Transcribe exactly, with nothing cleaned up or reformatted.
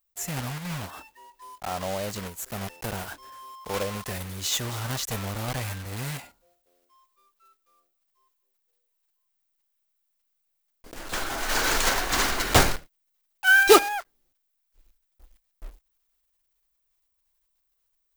せやろ。あの親父に捕まったら俺みたいに一生話してもらわれへんで。